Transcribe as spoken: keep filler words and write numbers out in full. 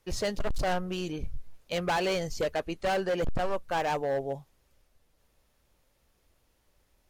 el Centro Sambil, en Valencia, capital del estado Carabobo.